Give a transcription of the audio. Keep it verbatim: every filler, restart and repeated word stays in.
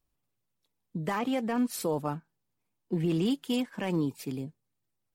Дарья Донцова. Великие хранители.